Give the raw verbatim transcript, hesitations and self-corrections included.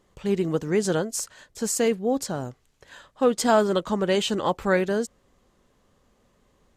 pleading with residents to save water. Hotels and accommodation operators